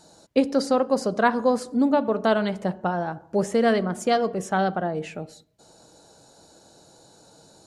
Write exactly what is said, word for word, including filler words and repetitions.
Estos orcos o trasgos nunca portaron esta espada, pues era demasiado pesada para ellos.